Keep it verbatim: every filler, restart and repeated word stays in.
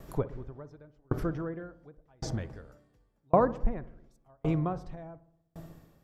equipped with a residential refrigerator with ice maker. Large pantries are a must-have